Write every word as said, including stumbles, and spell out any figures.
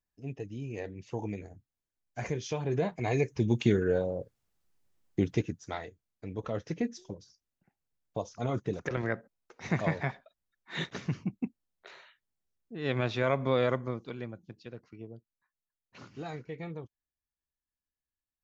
انت دي مفروغ منها. اخر الشهر ده انا عايزك تبوك يور يور تيكتس معايا. نبوك اور تيكتس خلاص. خلاص انا قلت لك. اتكلم بجد. اه ايه ماشي، يا رب يا رب بتقول لي ما تمدش ايدك في جيبك. لا انا كده كده انت